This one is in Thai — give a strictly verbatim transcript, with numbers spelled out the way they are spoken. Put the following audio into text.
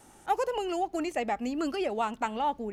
เอาก็ถ้ามึงรู้ว่ากูนิสัยแบบนี้มึงก็อย่าวางตังค์ล่อกู